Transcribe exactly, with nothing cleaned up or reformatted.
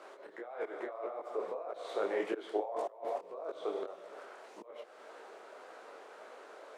the guy that got off the bus, and he just walked off the bus, and the bus